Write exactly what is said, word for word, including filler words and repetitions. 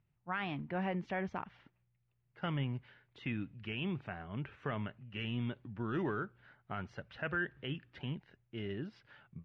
Ryan, go ahead and start us off. Coming to GameFound from Game Brewer on September eighteenth is